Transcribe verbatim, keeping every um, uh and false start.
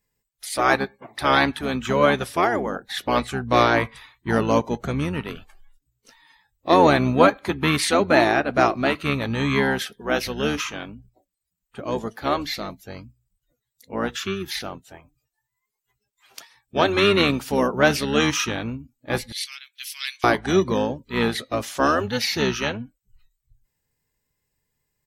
decide a time to enjoy the fireworks sponsored by your local community. Oh, and what could be so bad about making a New Year's resolution to overcome something or achieve something? One meaning for resolution, as defined by Google, is a firm decision